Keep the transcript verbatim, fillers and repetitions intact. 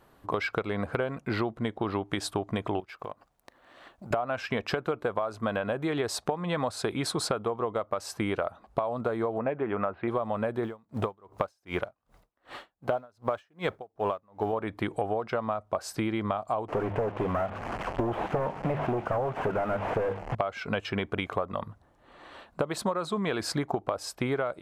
Goškrlin Hren, župnik u župi Stupnik Lučko. Današnje četvrte vazmene nedjelje spominjemo se Isusa dobroga pastira, pa onda i ovu nedjelju nazivamo nedjeljom dobrog pastira. Danas baš nije popularno govoriti o vođama, pastirima, autoritetima. Usto ni slika ovce danas se baš ne čini prikladnom. Da bismo razumjeli sliku pastira